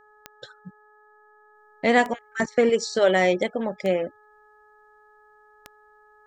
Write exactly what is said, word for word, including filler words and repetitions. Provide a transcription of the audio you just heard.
Era como más feliz sola, ella como que